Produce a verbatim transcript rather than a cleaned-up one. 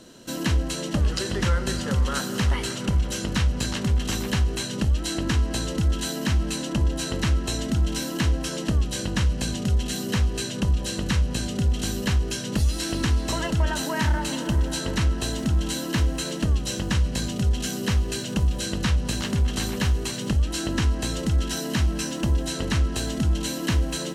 Ovviamente grande si ammazza.